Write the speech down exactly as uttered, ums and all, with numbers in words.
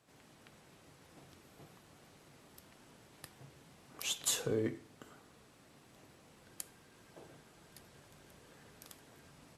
There's two.